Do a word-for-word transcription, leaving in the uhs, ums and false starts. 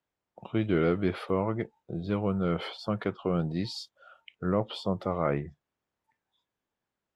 Rue de l'Abbé Forgues, zéro neuf, cent quatre-vingt-dix Lorp-Sentaraille